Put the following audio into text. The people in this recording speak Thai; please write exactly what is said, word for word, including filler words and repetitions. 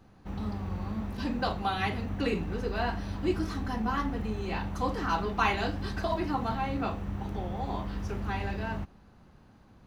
อ๋อทั้งดอกไม้ทั้งกลิ่นรู้สึกว่าเฮ้ยเขาทำการบ้านมาดีอ่ะเขาถามเราไปแล้วเขาเอาไปทำมาให้แบบโอ้โหเซอร์ไพรส์แล้วก็